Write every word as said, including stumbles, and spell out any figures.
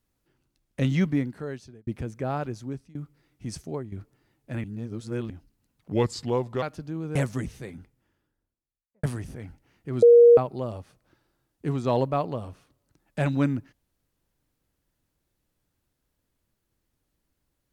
And you be encouraged today because God is with you. He's for you. And he knows little. What's love got to do with it? Everything. Everything. It was about love. It was all about love. And when